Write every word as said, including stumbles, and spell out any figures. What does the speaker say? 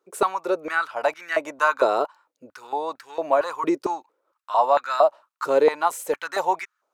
ಸಮುದ್ರದ್ ಮ್ಯಾಲ್ ಹಡಗಿನ್ಯಾಗಿದ್ದಾಗ ಧೋ ಧೋ ಮಳೆ ಹೊಡಿತು. ಅವಾಗ ಕರೇನ ಸೆಟದೇ ಹೋಗಿತ್ತು.